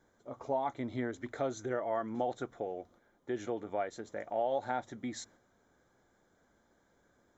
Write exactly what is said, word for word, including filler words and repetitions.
a clock in here is because there are multiple digital devices. They all have to be